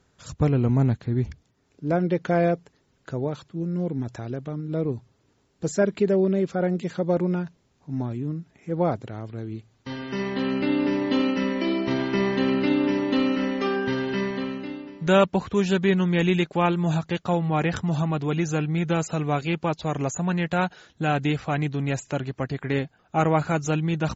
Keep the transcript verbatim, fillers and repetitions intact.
خپل لمنه کوي. لنډ حکایت که وخت و نور مطالب هم لرو. په سر کې د اونۍ فرهنګي خبرونه همایون هیواد راوروي. د پښتو ژبې نومیالي لیکوال محقق او مورخ محمد ولی زلمی د سلواغې په څوارلسمه نیټه له دې فاني دنیا سترګې پټې کړې. ارواښاد زلمی د